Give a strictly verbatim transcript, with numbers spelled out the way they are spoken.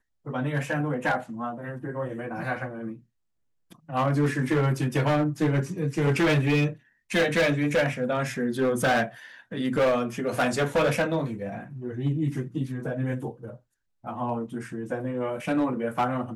就把那个山都给炸平了，但是最终也没拿下山根岭。然后就是这个解放这个这个志愿军志志愿军战士当时就在一个这个反斜坡的山洞里边，就是一一直一直在那边躲着。然后就是在那个山洞里边发生了很